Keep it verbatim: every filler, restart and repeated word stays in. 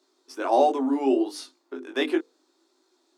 is that all the rules, they could